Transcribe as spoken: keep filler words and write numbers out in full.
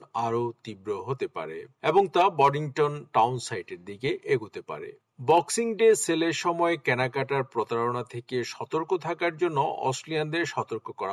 আরো তীব্র হতে পারে এবং তা বডিংটন টাউন সাইটের দিকে এগোতে পারে। বক্সিং ডে সেলের সময় কেনাকাটার প্রতারণা থেকে সতর্ক থাকার জন্য অস্ট্রেলিয়ানদের সতর্ক করা